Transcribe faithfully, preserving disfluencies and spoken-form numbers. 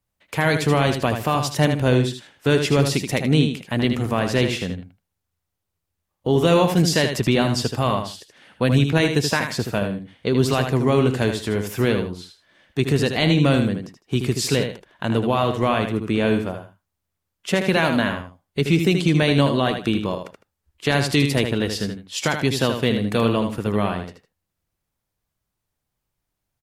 characterized by fast tempos, virtuosic technique and improvisation. Although often said to be unsurpassed, when he played the saxophone, it was like a roller coaster of thrills, because at any moment he could slip and the wild ride would be over. Check it out now. If you think you may not like bebop, jazz, do take a listen, strap yourself in and go along for the ride.